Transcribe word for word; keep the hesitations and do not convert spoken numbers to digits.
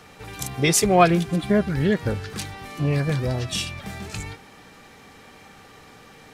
Desse mole, hein? A gente veio outro dia, cara. É verdade.